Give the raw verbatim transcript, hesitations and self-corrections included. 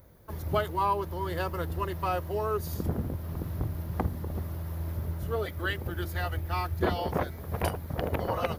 Quite well with only having a twenty-five horse. It's really great for just having cocktails and going on a